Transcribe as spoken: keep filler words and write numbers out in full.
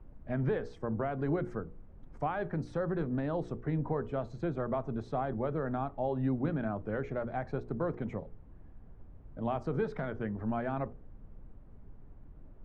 And this from Bradley Whitford. Five conservative male Supreme Court justices are about to decide whether or not all you women out there should have access to birth control. And lots of this kind of thing from Ayanna